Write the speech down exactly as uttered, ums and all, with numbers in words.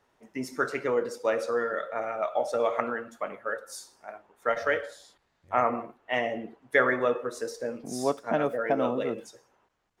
These particular displays are uh, also one hundred twenty hertz uh, refresh rate um, and very low persistence. What kind uh, of panel is it?